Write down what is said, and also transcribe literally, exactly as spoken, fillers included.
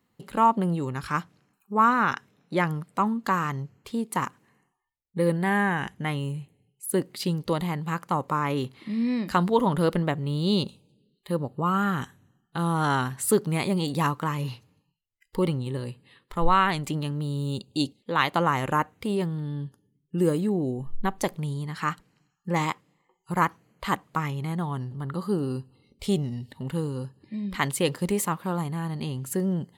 อีกรอบหนึ่งอยู่นะคะว่ายังต้องการที่จะเดินหน้าในศึกชิงตัวแทนพรรคต่อไปคำพูดของเธอเป็นแบบนี้เธอบอกว่าศึกเนี้ยยังอีกยาวไกลพูดอย่างนี้เลยเพราะว่าจริงๆยังมีอีกหลายต่อหลายรัฐที่ยังเหลืออยู่นับจากนี้นะคะและรัฐถัดไปแน่นอนมันก็คือถิ่นของเธอฐานเสียงคือที่เซาท์แคโรไลนานั่นเองซึ่ง